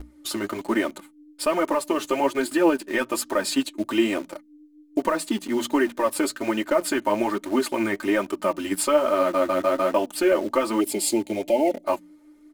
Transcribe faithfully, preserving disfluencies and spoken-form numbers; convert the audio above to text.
конкурентов. Самое простое, что можно сделать, это спросить у клиента. Упростить и ускорить процесс коммуникации поможет высланная клиенту таблица, а в столбце указывается ссылка на товар, а